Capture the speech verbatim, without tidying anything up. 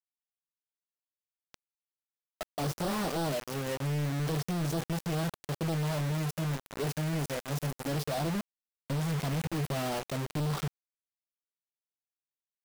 الصراحة اه المدرسين بالذات مثلا كده ان هو مثلا مثلا زي مثلا مدرس العربي مثلا كان يحكي فكان في مخ